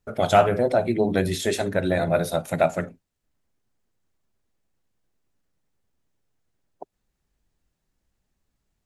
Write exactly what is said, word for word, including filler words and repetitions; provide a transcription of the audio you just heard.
पहुंचा देते हैं ताकि लोग रजिस्ट्रेशन कर लें हमारे साथ फटाफट।